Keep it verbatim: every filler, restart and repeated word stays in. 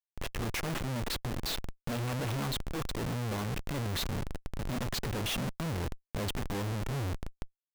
To a trifling expense, they had the house posted in large heading signs, the excavation ended as before had been.